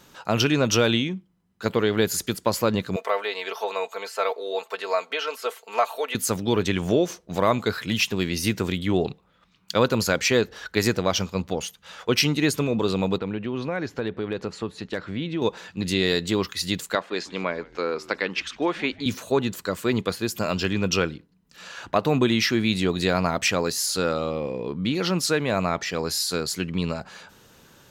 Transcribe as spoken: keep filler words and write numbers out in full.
Анджелина Джоли, которая является спецпосланником управления Верховного комиссара ООН по делам беженцев, находится в городе Львов в рамках личного визита в регион. Об этом сообщает газета «Вашингтон-Пост». Очень интересным образом об этом люди узнали, стали появляться в соцсетях видео, где девушка сидит в кафе, снимает э, стаканчик с кофе и входит в кафе непосредственно Анджелина Джоли. Потом были еще видео, где она общалась с э, беженцами, она общалась с, с людьми на